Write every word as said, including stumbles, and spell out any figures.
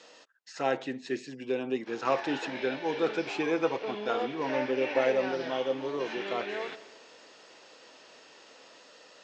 Sakin, sessiz bir dönemde gideriz. Hafta içi bir dönem. Orada tabii şeylere de bakmak lazım değil mi? Onların böyle bayramları mayramları oluyor, tatil